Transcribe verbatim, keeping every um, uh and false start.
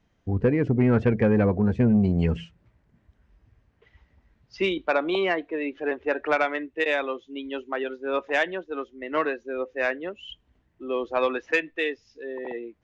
Me gustaría su opinión acerca de la vacunación en niños. Sí, para mí hay que diferenciar claramente a los niños mayores de doce años de los menores de doce años. Los adolescentes eh,